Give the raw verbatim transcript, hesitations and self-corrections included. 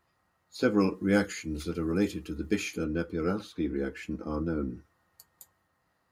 Several reactions that are related to the Bichler-Napieralski reaction are known.